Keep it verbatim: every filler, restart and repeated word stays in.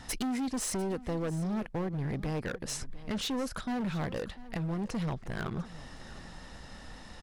It's easy to see that they were not ordinary beggars, and she was kind-hearted and wanted to help them.